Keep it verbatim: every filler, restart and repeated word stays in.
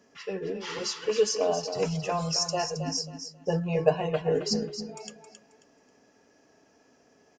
too, was criticising John Staddens, the new behaviourism.